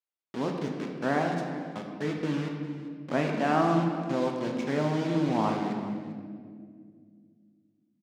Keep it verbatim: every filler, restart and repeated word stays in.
Look at the grass creeping right down till the trailing water.